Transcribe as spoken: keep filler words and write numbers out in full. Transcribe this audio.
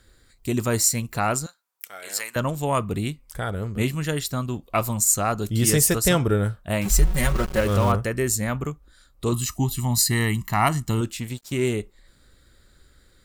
que ele vai ser em casa. Ah, Eles é. ainda não vão abrir. Caramba. Mesmo já estando avançado aqui. Isso em situação... setembro, né? É, em setembro até. Uhum. Então, até dezembro, todos os cursos vão ser em casa. Então, eu tive que